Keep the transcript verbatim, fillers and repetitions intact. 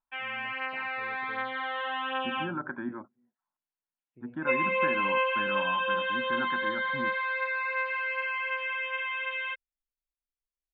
una estafa, yo creo. Sí, sí, es lo que te digo. Yo Sí. quiero ir, pero, pero, pero sí, sí, es lo que te digo. Que